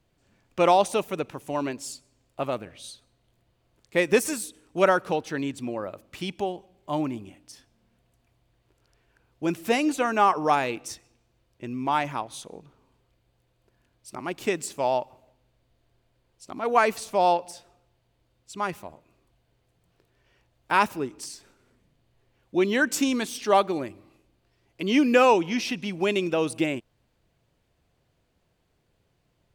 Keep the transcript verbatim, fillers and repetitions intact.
but also for the performance of others. Okay, this is what our culture needs more of, people owning it. When things are not right in my household, it's not my kids' fault, it's not my wife's fault, it's my fault. Athletes, when your team is struggling and you know you should be winning those games,